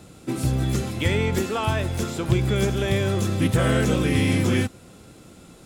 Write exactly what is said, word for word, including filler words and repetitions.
Gave his life so we could live eternally with